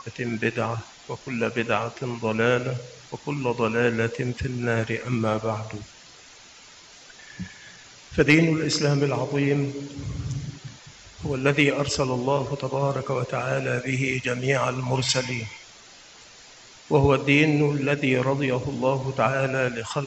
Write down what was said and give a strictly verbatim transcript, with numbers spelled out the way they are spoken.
بدعة وكل بدعة ضلالة وكل ضلالة في النار. أما بعد، فدين الإسلام العظيم هو الذي أرسل الله تبارك وتعالى به جميع المرسلين، وهو الدين الذي رضيه الله تعالى لخلقه